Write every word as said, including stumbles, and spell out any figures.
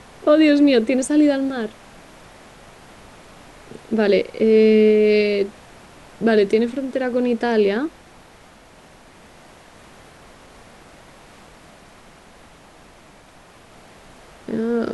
Oh, Dios mío, ¿tiene salida al mar? Vale, eh, vale, tiene frontera con Italia. Ah,